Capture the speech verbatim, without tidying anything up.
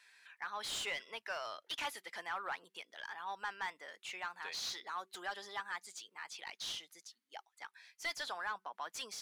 然后选那个一开始的可能要软一点的啦，然后慢慢的去让他试，然后主要就是让他自己拿起来吃，自己咬这样。所以这种让宝宝进食